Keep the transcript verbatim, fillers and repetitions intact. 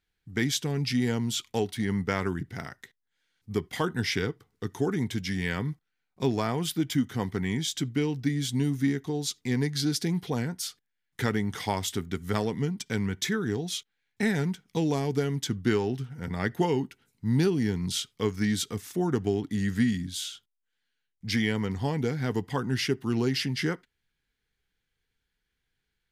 based on G M's Ultium battery pack. The partnership, according to G M, allows the two companies to build these new vehicles in existing plants, cutting cost of development and materials, and allow them to build, and I quote, millions of these affordable E Vs. G M and Honda have a partnership relationship